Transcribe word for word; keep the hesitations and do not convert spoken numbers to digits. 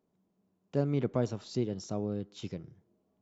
tell me the price of sweet and Sour Chicken